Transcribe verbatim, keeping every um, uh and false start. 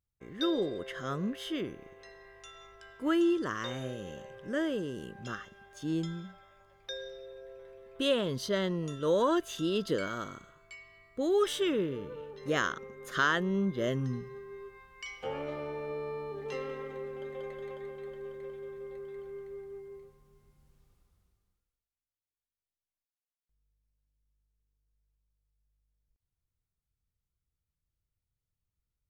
入城市，归来泪满襟。遍身罗绮者，不是养蚕人。